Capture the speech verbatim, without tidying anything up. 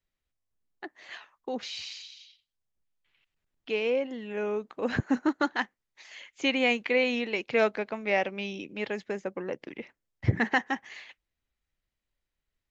Ush, qué loco. Sería increíble. Creo que cambiar mi, mi respuesta por la tuya.